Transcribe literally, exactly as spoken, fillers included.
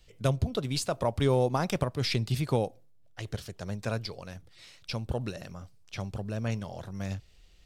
Da un punto di vista proprio, ma anche proprio scientifico, hai perfettamente ragione. C'è un problema, c'è un problema enorme.